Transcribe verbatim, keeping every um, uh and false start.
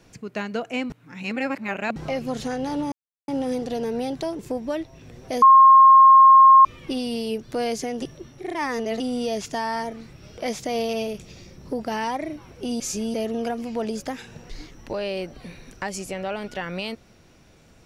disputando en Majembre Barrangarra. Esforzándonos en los entrenamientos, fútbol, es... y pues sentir grande y estar, este, jugar y sí, ser un gran futbolista. Pues asistiendo a los entrenamientos.